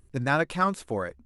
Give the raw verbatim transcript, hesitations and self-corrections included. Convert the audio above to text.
then that accounts for it.